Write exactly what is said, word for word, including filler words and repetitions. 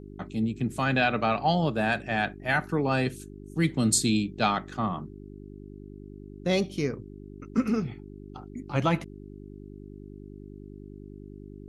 And you can find out about all of that at afterlife frequency dot com. Thank you. I'd like to